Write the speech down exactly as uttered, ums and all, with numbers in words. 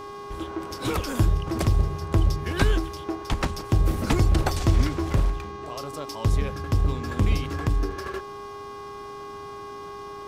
打得再好些，更努力一点。